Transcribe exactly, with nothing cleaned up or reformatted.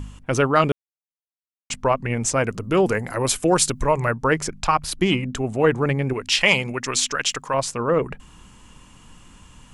As I rounded which brought me inside of the building, I was forced to put on my brakes at top speed to avoid running into a chain which was stretched across the road.